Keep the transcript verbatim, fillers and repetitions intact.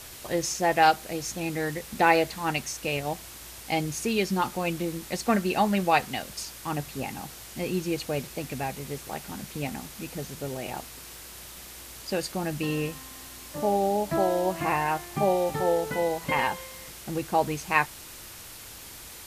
is set up a standard diatonic scale, and C is not going to, it's going to be only white notes on a piano. The easiest way to think about it is like on a piano because of the layout. So it's going to be whole, whole, half, whole, whole, whole, half. And we call these half